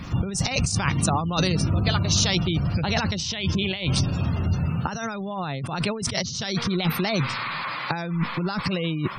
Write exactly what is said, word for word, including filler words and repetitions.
If it was X Factor, I'm like this. I get like a shaky, I get like a shaky leg. I don't know why, but I always get a shaky left leg. Um, but luckily,